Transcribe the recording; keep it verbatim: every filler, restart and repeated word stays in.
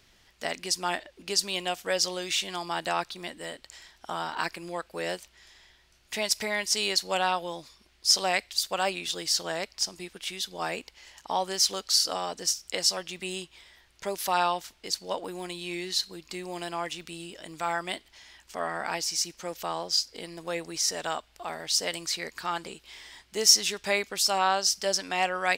that gives my gives me enough resolution on my document that uh, I can work with. Transparency is what I will select. It's what I usually select. Some people choose white. All this looks, uh, this sRGB profile is what we want to use. We do want an R G B environment for our I C C profiles in the way we set up our settings here at Conde. This is your paper size. Doesn't matter right